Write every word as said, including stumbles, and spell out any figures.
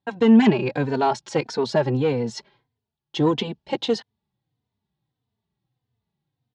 have been many over the last six or seven years. Georgie pitches